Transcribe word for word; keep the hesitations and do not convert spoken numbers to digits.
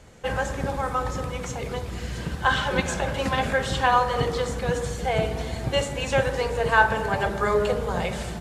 It must be the hormones of the excitement. Uh, I'm expecting my first child, and it just goes to say, this, these are the things that happen when a broken life